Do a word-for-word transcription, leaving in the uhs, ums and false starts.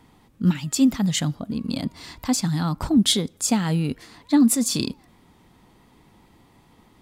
买进他的生活里面，他想要控制驾驭，让自己